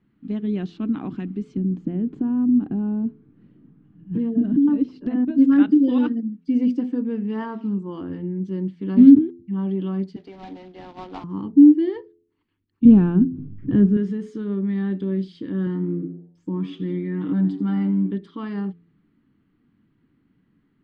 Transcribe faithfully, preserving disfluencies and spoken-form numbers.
wäre ja schon auch ein bisschen seltsam. Äh, ja, ich stelle mir das gerade vor. Die sich dafür bewerben wollen, sind vielleicht mhm. genau die Leute, die man in der Rolle haben will. Ja. Also es ist so mehr durch ähm, Vorschläge. Und mein Betreuer